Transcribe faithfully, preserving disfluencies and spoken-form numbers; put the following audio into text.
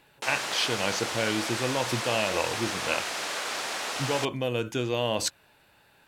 action, I suppose. There's a lot of dialogue, isn't there? Robert Mueller does ask,